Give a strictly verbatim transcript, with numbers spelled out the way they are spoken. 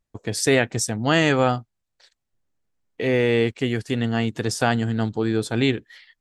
lo que sea que se mueva, eh, que ellos tienen ahí tres años y no han podido salir.